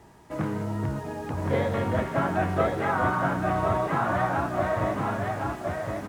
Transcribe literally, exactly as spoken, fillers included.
Déjame soñar, déjame soñar.